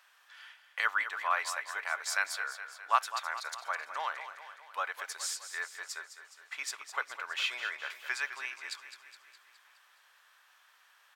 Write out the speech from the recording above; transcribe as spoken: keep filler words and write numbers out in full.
Every device that could have a sensor, lots of times that's quite annoying, but if it's a, if it's a piece of equipment or machinery that physically is